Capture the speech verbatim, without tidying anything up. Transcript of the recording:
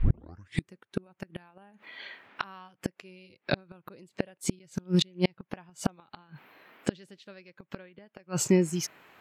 architektů a tak dále. A taky velkou inspirací je samozřejmě jako Praha sama a to, že se člověk jako projde, tak vlastně získá